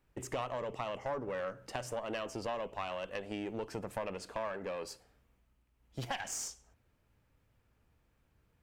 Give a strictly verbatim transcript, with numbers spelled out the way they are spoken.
it's got autopilot hardware. Tesla announces autopilot, and he looks at the front of his car and goes, yes!